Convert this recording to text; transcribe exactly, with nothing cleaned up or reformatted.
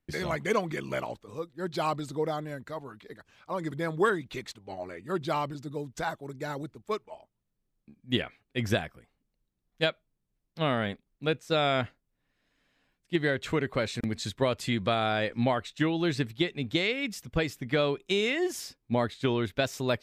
They like they don't get let off the hook. Your job is to go down there and cover a kick. I don't give a damn where he kicks the ball at. Your job is to go tackle the guy with the football. Yeah, exactly. Yep. All right. Let's uh, give you our Twitter question, which is brought to you by Mark's Jewelers. If you're getting engaged, the place to go is Mark's Jewelers. Best selection